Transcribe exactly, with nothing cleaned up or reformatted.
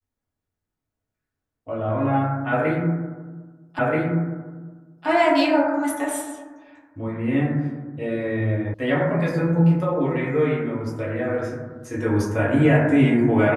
Hola, hola, Adri, Adri, Hola Diego, ¿cómo estás? muy bien. Eh, te llamo porque estoy un poquito aburrido y me gustaría ver si, si te gustaría a ti jugar